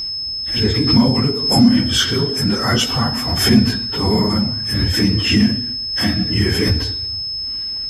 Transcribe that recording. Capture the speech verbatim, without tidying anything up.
Is het niet mogelijk om een verschil in de uitspraak van vind te horen in vindje en je vindt?